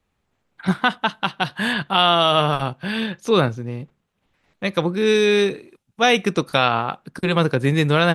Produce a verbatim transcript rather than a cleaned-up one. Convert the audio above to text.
ああ、そうなんですね。なんか僕、バイクとか車とか全然乗らな